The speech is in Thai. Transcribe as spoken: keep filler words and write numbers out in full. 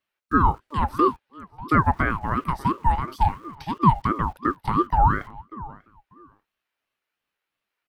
อ้าวเงียบสิเจ้าก็ไปหัวกระซิบด้วยน้ำเสียงที่น่าตลกตกใจเลย